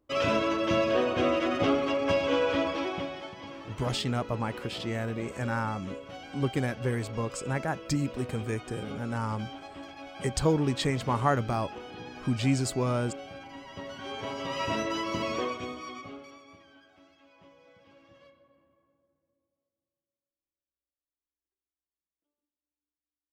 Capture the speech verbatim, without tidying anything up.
brushing up on my Christianity and um, looking at various books, and I got deeply convicted, and um, it totally changed my heart about who Jesus was.